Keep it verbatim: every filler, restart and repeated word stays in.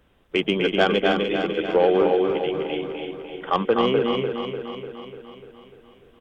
meeting the family, the role, meeting the company.